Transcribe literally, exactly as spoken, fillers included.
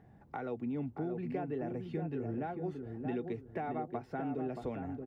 a la opinión pública de la región de los lagos de lo que estaba pasando en la zona.